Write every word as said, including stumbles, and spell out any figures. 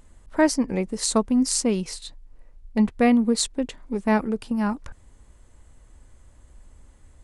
Presently the sobbing ceased, and Ben whispered without looking up,